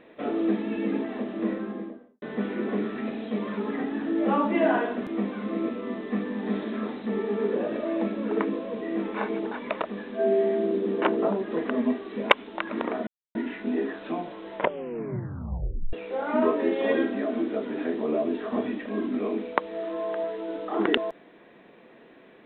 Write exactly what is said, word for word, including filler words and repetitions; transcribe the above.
Autopromocja. Jeśli nie chcą, do tej pory diabły zazwyczaj wolały schodzić mu z drogi.